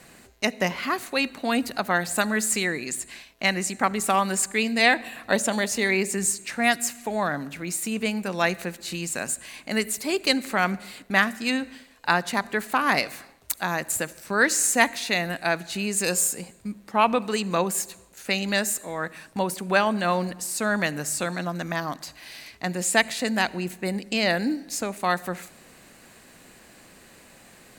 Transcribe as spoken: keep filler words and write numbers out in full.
at the halfway point of our summer series. And as you probably saw on the screen there, our summer series is Transformed, Receiving the Life of Jesus. And it's taken from Matthew uh, chapter five. Uh, it's the first section of Jesus' probably most famous or most well-known sermon, the Sermon on the Mount. And the section that we've been in so far for